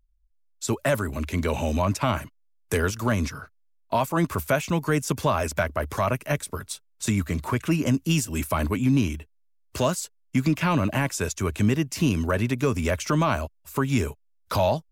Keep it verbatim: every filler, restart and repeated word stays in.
so everyone can go home on time. There's Grainger, offering professional-grade supplies backed by product experts so you can quickly and easily find what you need. Plus, you can count on access to a committed team ready to go the extra mile for you. Call,